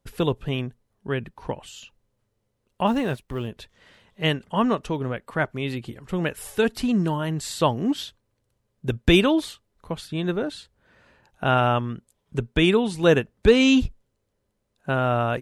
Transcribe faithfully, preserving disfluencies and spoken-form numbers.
Philippine Red Cross. I think that's brilliant. And I'm not talking about crap music here. I'm talking about thirty-nine songs. The Beatles, Across the Universe. Um, the Beatles, Let It Be. Uh,